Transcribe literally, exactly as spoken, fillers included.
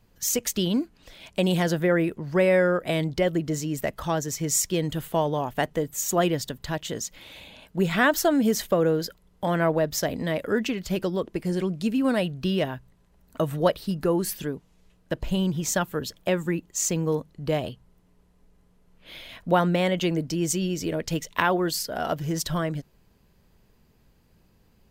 sixteen, and he has a very rare and deadly disease that causes his skin to fall off at the slightest of touches. We have some of his photos on our website, and I urge you to take a look because it'll give you an idea of what he goes through, the pain he suffers every single day. While managing the disease, you know, it takes hours of his time.